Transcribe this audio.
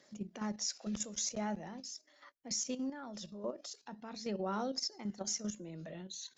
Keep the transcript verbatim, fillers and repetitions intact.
Entitats consorciades assigna els vots a parts iguals entre els seus membres.